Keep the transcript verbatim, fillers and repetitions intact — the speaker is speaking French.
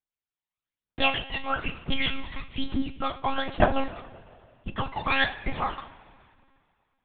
Permettez-moi d'exprimer mon scepticisme en matière de contrôle des armes.